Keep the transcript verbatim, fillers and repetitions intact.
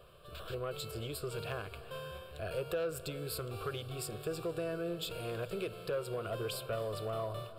Pretty much, it's a useless attack. Uh, it does do some pretty decent physical damage, and I think it does one other spell as well.